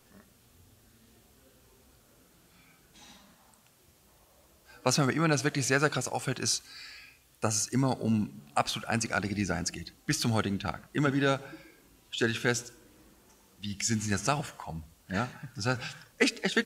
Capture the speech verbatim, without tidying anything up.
Was mir bei Imanas wirklich sehr, sehr krass auffällt, ist, dass es immer um absolut einzigartige Designs geht, bis zum heutigen Tag. Immer wieder stelle ich fest, wie sind Sie jetzt darauf gekommen? Ja? Das heißt, echt, echt wirklich